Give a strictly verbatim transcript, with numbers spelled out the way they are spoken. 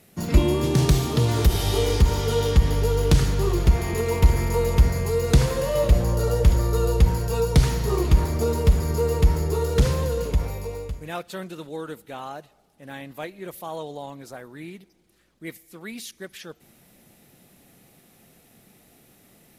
We now turn to the Word of God, and I invite you to follow along as I read. We have three scripture